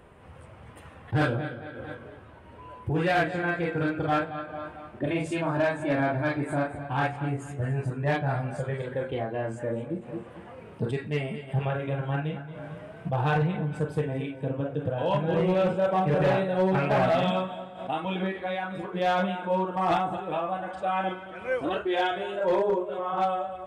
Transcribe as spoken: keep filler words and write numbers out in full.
पूजा अर्चना के तुरंत बाद गणेश जी महाराज की आराधना के साथ आज की इस भजन संध्या का हम सभी मिलकर के आगाज करेंगे। तो जितने हमारे गणमान्य बाहर हैं उन सबसे मेरी करबद्ध प्रार्थना अमूल भेट का यामी समर्पयामि नमो नमः संभावनक्षानं समर्पयामि नमो नमः।